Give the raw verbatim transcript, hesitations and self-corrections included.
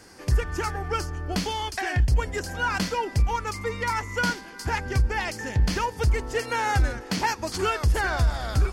To terrorists will bomb in. When you slide through on the V I, son, pack your bags in. Don't forget your nine and have a good time.